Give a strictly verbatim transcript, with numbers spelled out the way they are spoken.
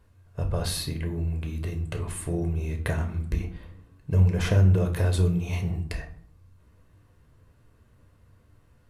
a passi lunghi dentro fumi e campi, non lasciando a caso niente.